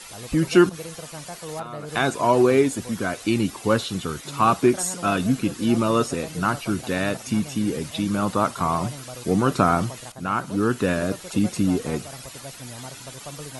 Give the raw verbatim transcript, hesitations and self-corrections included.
future. Uh, as always, if you got any questions or topics, uh, you can email us at notyourdadtt at gmail dot com. One more time, notyourdadtt at